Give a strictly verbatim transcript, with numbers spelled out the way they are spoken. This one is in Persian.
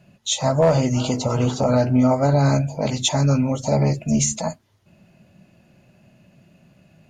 شواهدی که تاریخ دارد میآورند ولی چندان مرتبط نیستند.